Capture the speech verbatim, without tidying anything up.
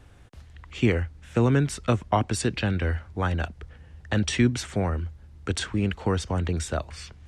Here, filaments of opposite gender line up, and tubes form between corresponding cells.